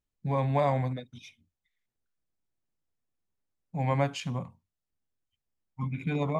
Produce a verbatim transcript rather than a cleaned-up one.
وما وما ماتش. وما ماتش بقى. قبل كده